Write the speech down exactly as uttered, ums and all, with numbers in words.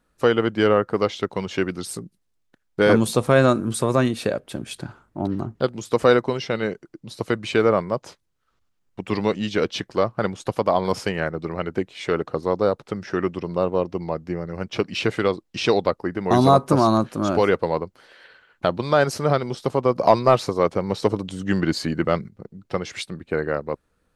Mustafa ve diğer arkadaşla konuşabilirsin. Ben Ve Mustafa'dan Mustafa'dan şey yapacağım işte ondan. evet, Mustafa ile konuş, hani Mustafa'ya bir şeyler anlat. Bu durumu iyice açıkla. Hani Mustafa da anlasın yani durum. Hani de ki şöyle kazada yaptım, şöyle durumlar vardı maddi hani hani çal- işe biraz işe odaklıydım. O yüzden hatta Anlattım s- anlattım spor evet. yapamadım. Ha, bunun aynısını hani Mustafa da anlarsa zaten. Mustafa da düzgün birisiydi. Ben tanışmıştım bir kere galiba.